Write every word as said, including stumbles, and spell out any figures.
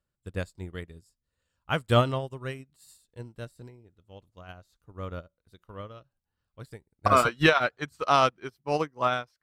the Destiny raid is. I've done all the raids in Destiny, the Vault of Glass, Kuroda. Is it Kuroda? I think. Uh, yeah, it's uh, it's Vault of Glass,